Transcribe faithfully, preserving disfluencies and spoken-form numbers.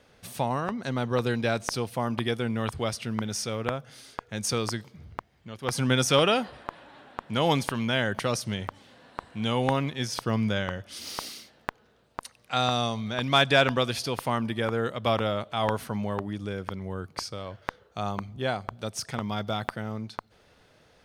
farm, and my brother and dad still farm together in northwestern Minnesota. And so it was a northwestern Minnesota? No one's from there, trust me. No one is from there. Um, and my dad and brother still farm together about an hour from where we live and work. So, um, yeah, that's kind of my background.